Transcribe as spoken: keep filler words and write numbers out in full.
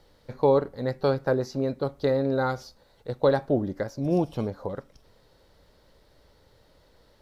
mejor en estos establecimientos que en las escuelas públicas, mucho mejor.